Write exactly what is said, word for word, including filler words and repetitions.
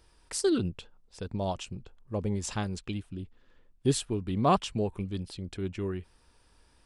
"Excellent," said Marchmont, rubbing his hands gleefully. "This will be much more convincing to a jury."